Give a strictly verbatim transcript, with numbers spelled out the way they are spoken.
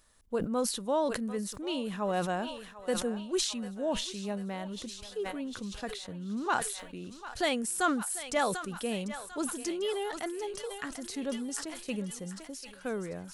What most of all convinced me, however, that the wishy-washy young man with the pea-green complexion must be playing some stealthy game was the demeanor and mental attitude of Mister Higginson, his courier.